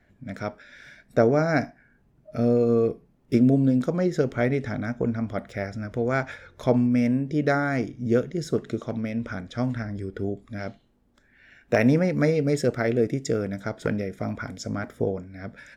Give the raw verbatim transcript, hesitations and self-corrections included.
นะครับแต่ว่าเอ่ออีกมุมนึงก็ไม่เซอร์ไพรส์ในฐานะคนทำพอดแคสต์นะเพราะว่าคอมเมนต์ที่ได้เยอะที่สุดคือคอมเมนต์ผ่านช่องทาง YouTube นะครับแต่อันนี้ไม่ไม่ไม่เซอร์ไพรส์เลยที่เจอนะครับส่วนใหญ่ฟังผ่านสมาร์ทโฟนนะครับ